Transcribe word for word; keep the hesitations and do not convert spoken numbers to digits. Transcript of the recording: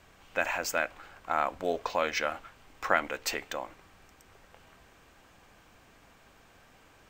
that has that uh, wall closure parameter ticked on.